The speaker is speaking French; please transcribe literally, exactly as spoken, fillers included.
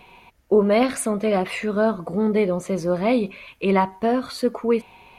Omer sentait la fureur gronder dans ses oreilles et la peur secouer.